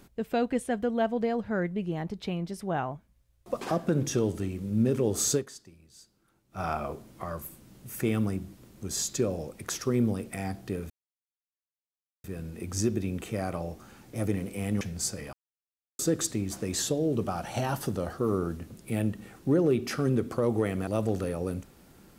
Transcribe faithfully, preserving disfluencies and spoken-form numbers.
The focus of the Leveldale herd began to change as well. Up until the middle sixties, uh, our family was still extremely active in exhibiting cattle, having an annual sale. In the sixties, they sold about half of the herd and really turned the program at Leveldale. And